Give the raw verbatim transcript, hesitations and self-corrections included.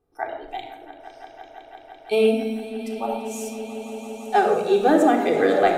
Incredibly banger. A twelve. Oh, Eva is my favorite, like,